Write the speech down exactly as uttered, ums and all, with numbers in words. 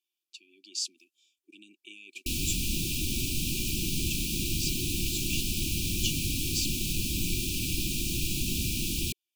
저 여기 있습니다. 우리는 에이아이가